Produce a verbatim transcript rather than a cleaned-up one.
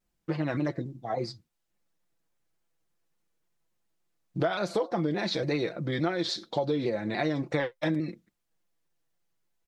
احنا نعمل لك اللي انت عايزه. بقى الصوت كان بيناقش قضيه، بيناقش قضيه يعني ايا كان